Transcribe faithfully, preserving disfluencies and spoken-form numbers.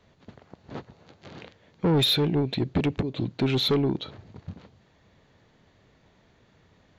Ой, салют, я перепутал, ты же салют.